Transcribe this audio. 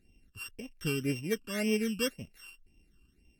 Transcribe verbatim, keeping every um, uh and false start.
The spectators looked on with indifference.